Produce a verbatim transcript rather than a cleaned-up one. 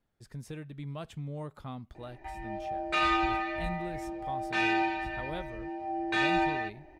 is considered to be much more complex than chess, with endless possibilities. However, eventually,